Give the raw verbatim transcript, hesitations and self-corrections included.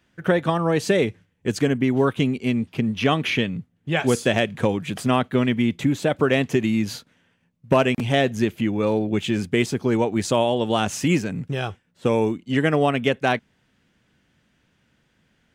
Craig Conroy say it's going to be working in conjunction yes. with the head coach. It's not going to be two separate entities butting heads, if you will, which is basically what we saw all of last season. Yeah. So you're going to want to get that